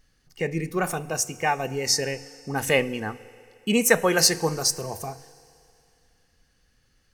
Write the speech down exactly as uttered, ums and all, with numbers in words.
che addirittura fantasticava di essere una femmina. Inizia poi la seconda strofa.